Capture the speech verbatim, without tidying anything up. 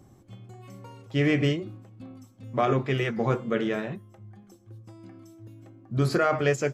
Kiwi भी बालों के लिए बहुत बढ़िया है। दूसरा आप ले सकते